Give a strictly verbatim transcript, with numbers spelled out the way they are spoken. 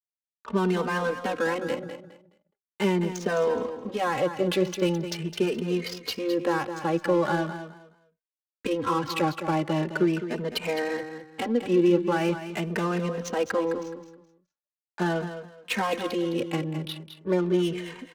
colonial violence never ended. And so, yeah, it's interesting to get used to that cycle of being awestruck by the grief and the terror and the beauty of life, and going in the cycles of tragedy and relief